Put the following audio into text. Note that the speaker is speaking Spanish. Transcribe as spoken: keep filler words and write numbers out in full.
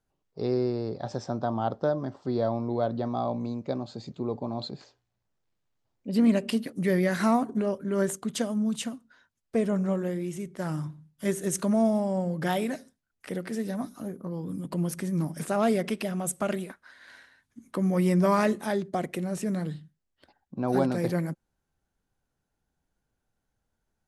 eh, hacia Santa Marta, me fui a un lugar llamado Minca, no sé si tú lo conoces. Oye, mira que yo, yo he viajado, lo, lo he escuchado mucho, pero no lo he visitado. Es, es como Gaira, creo que se llama, o, o no, ¿cómo es que no? Esa bahía que queda más para arriba, como yendo al, al Parque Nacional, No, al bueno, te, Tayrona.